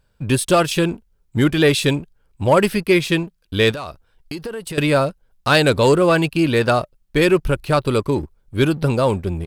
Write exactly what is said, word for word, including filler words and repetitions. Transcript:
Distortion, mutilation, modification లేదా ఇతర చర్య ఆయన గౌరవానికి లేదా పేరు ప్రఖ్యాతులకు విరుద్ధంగా ఉంటుంది.